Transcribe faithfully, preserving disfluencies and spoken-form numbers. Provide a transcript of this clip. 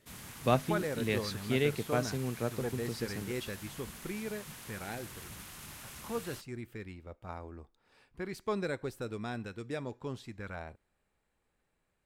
Buffy le sugiere que pasen un rato juntos esa noche. Di soffrire per altri. A cosa si riferiva Paolo? Per rispondere a questa domanda dobbiamo considerare